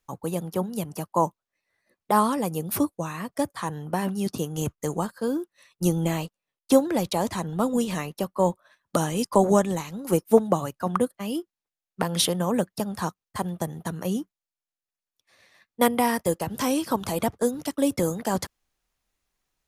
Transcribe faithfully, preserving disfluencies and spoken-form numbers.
của dân chúng dành cho cô. Đó là những phước quả kết thành bao nhiêu thiện nghiệp từ quá khứ, nhưng nay chúng lại trở thành mối nguy hại cho cô bởi cô quên lãng việc vun bồi công đức ấy bằng sự nỗ lực chân thật, thanh tịnh tâm ý. Nanda tự cảm thấy không thể đáp ứng các lý tưởng cao thượng